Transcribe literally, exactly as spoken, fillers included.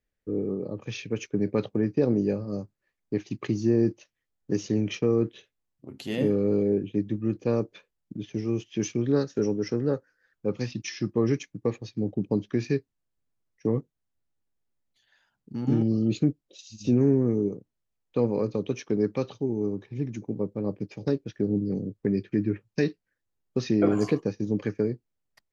Euh, après, je sais pas, tu connais pas trop les termes, mais il y a les flip reset, les slingshot, Ok. euh, les double tap, de ce genre, ce choses-là, ce genre de choses-là. Mais après, si tu joues pas au jeu, tu peux pas forcément comprendre ce que c'est, tu vois. Hmm. Hum, sinon, sinon, euh, attends, attends, toi, tu connais pas trop euh, Graphic, du coup, on va parler un peu de Fortnite parce qu'on on connaît tous les deux Fortnite. Toi, c'est Ah, lequel vas-y. ta saison préférée?